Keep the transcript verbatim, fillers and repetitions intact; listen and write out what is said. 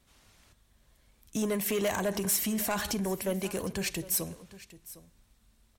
Ihnen fehle allerdings vielfach die notwendige Unterstützung.